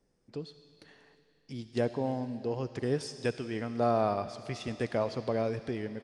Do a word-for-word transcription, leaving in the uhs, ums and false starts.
Y ya con dos o tres ya tuvieron la suficiente causa para despedirme.